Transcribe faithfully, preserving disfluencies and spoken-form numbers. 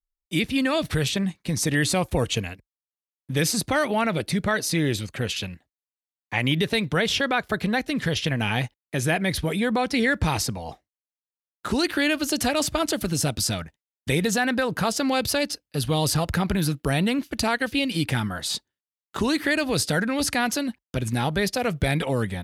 If you know of Christian, consider yourself fortunate. This is part one of a two-part series with Christian. I need to thank Bryce Sherbach for connecting Christian and I, as that makes what you're about to hear possible. Cooley Creative is the title sponsor for this episode. They design and build custom websites, as well as help companies with branding, photography, and e-commerce. Cooley Creative was started in Wisconsin, but is now based out of Bend, Oregon.